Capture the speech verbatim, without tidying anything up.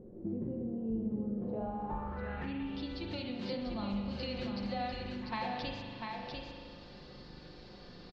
İkinci bölümde olan bu görüntüler herkes herkes